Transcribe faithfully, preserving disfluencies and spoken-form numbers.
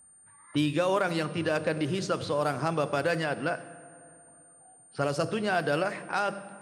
Tiga orang yang tidak akan dihisab seorang hamba padanya adalah, salah satunya adalah